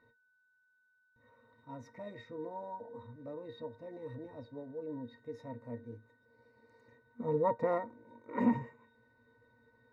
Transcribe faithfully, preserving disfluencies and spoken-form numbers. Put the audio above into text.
از کی شما برای ساختن همه اسباب‌های موسیقی سر کردید؟ البته